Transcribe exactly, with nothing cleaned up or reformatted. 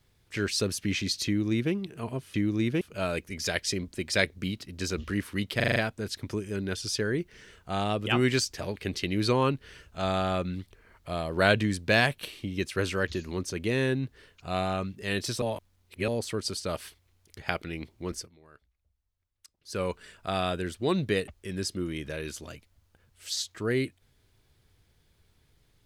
subspecies two leaving, off few leaving, uh, like the exact same, the exact beat. It does a brief recap that's completely unnecessary. Uh, but yep. then we just tell, continues on. Um, uh, Radu's back. He gets resurrected once again. Um, and it's just all, you get all sorts of stuff happening once more. So, uh, there's one bit in this movie that is like straight